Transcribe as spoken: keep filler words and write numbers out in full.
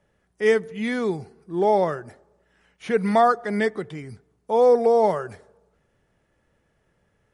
If you, Lord, should mark iniquity, O Lord,